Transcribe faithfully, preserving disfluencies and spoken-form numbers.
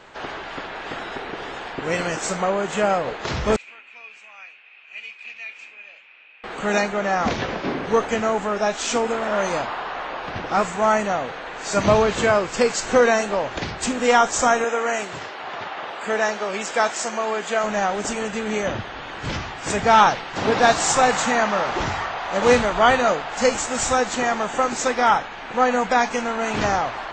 Wait a minute, Samoa Joe. Push for clothesline, and he connects with it. Kurt Angle now, working over that shoulder area of Rhino. Samoa Joe takes Kurt Angle to the outside of the ring. Kurt Angle, he's got Samoa Joe now. What's he going to do here? Sagat with that sledgehammer. And wait a minute, Rhino takes the sledgehammer from Sagat. Rhino back in the ring now.